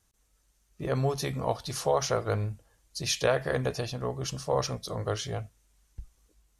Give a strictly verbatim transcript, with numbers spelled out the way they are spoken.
Wir ermutigen auch die Forscherinnen, sich stärker in der technologischen Forschung zu engagieren.